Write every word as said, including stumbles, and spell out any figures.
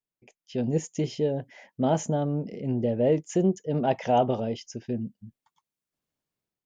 tionistische Maßnahmen in der Welt sind im Agrarbereich zu finden.